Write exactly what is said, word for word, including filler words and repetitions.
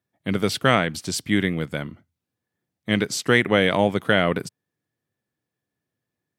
and the scribes disputing with them. And straightway all the crowd